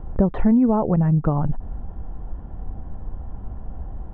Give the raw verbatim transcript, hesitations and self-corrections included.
They'll turn you out when I'm gone.